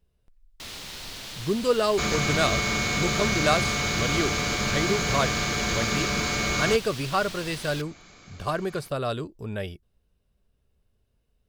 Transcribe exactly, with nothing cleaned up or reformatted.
గుందోలావ్ ఒడ్డున ముఖం విలాస్ మరియు భైరు ఘాట్ వంటి అనేక విహార ప్రదేశాలు, ధార్మిక స్థలాలు ఉన్నాయి.